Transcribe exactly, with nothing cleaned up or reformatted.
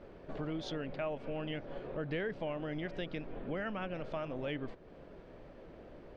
producer in California or dairy farmer, and you're thinking, where am I going to find the labor?